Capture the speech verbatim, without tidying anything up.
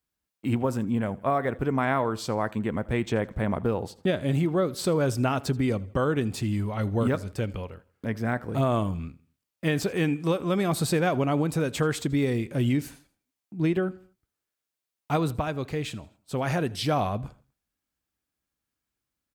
he wasn't, you know, oh, I got to put in my hours so I can get my paycheck and pay my bills. Yeah. And he wrote, so as not to be a burden to you, I work yep. as a tent builder. Exactly. Um, and so, and l- let me also say that when I went to that church to be a, a youth leader, I was bivocational. So I had a job